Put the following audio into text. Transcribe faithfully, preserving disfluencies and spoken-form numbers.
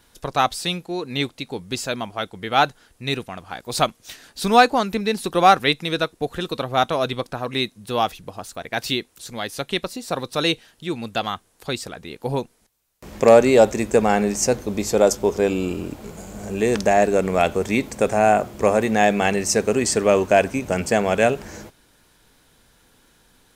प्रताप सिंहको नियुक्तिको विषयमा भएको विवाद निरूपण भएको छ। सुनवाईको अन्तिम दिन शुक्रबार रेट निवेदक पोखरेलको तर्फबाट अधिवक्ताहरूले जवाफी बहस गरेका थिए। सुनवाई सकिएपछि सर्वोच्चले यो मुद्दामा फैसला दिएको हो। प्रहरी अतिरिक्त महानिरीक्षक विश्वराज पोखरेलले दायर गर्नुभएको रिट तथा प्रहरी नायब महानिरीक्षकहरू ईश्वरबाबु कार्की, घनश्याम अर्याल